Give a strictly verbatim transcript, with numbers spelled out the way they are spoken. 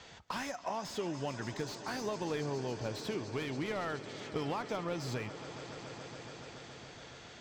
I also wonder, because I love Alejo Lopez too. We, we are, Locked On Reds is a